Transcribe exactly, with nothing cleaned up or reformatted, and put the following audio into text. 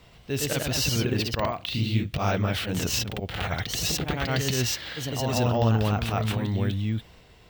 This episode is brought to you by my friends at Simple Practice. Simple Practice is an all-in-one platform where you